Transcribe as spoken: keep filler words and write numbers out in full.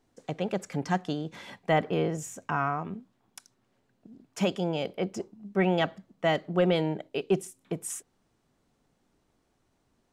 I think it's Kentucky, that is um, taking it, it, bringing up that women, it's, it's